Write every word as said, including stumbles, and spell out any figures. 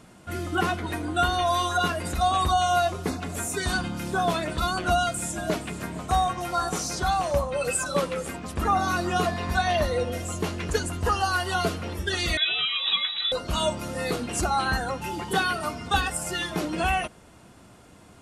Like we know that it's over, sip going under, sip over my shoulders. So just put on your face, just put on your feet. Opening time, down a fascinating.